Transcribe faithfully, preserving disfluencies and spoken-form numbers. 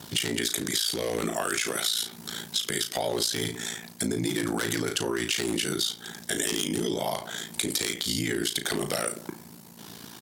Changes can be slow and arduous. Space policy and the needed regulatory changes and any new law can take years to come about.